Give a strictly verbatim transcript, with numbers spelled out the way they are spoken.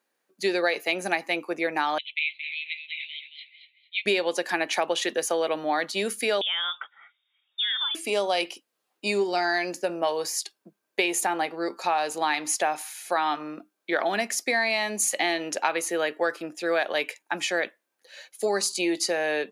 do the right things. And I think with your knowledge base, you'd be able to kind of troubleshoot this a little more. Do you feel, yeah. feel like you learned the most based on like root cause Lyme stuff from your own experience, and obviously like working through it, like I'm sure it forced you to